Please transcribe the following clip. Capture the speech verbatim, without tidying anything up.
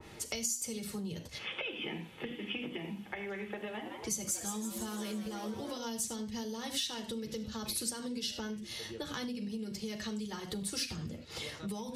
Es telefoniert. Station, this is Houston. Are you ready for the event? Die sechs Raumfahrer in blauen Overalls waren per Live-Schaltung mit dem Papst zusammengespannt. Nach einigem Hin und Her kam die Leitung zustande. Wort